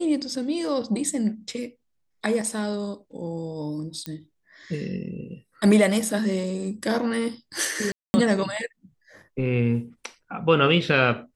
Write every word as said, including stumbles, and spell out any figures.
y tus amigos dicen, che, hay asado o, no sé, Eh, a milanesas de carne, sí, no, vengan a sí. comer. Eh, ah, bueno, a mí ya.